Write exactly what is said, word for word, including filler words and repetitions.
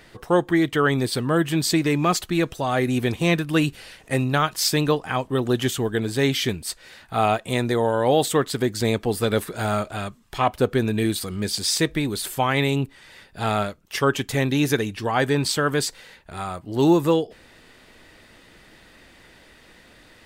appropriate during this emergency, they must be applied even-handedly and not single out religious organizations. Uh, and there are all sorts of examples that have uh, uh, popped up in the news. Like Mississippi was fining uh, church attendees at a drive-in service. Uh, Louisville